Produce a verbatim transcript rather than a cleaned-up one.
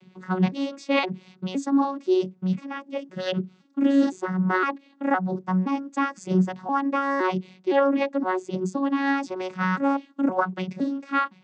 เขานั่นเองเช่นมีสมองที่มีขนาดใหญ่ขึ้นหรือสามารถระบุตำแหน่งจากเสียงสะท้อนได้ที่เราเรียกกันว่าเสียงโซนาใช่ไหมคะรวมไปถึงค่ะ